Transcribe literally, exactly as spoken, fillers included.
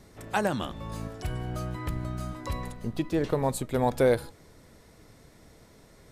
à la main. Une petite télécommande supplémentaire